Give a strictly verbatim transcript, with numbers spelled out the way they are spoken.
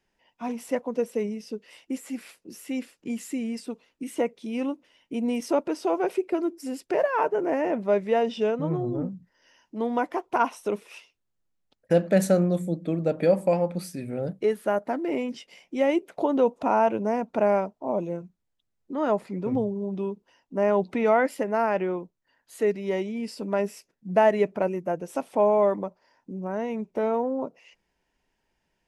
Ai, se acontecer isso, e se, f- se, f- e se isso, e se aquilo, e nisso a pessoa vai ficando desesperada, né? Vai viajando num, Uhum. numa catástrofe. Sempre pensando no futuro da pior forma possível, né? Exatamente. E aí, quando eu paro, né, para, olha, não é o fim do Hum. mundo, né? O pior cenário seria isso, mas daria para lidar dessa forma, né? Então,